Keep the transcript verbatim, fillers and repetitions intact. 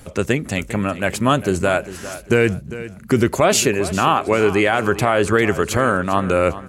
the think tank coming up next month is that the the question is not whether the advertised rate of return on the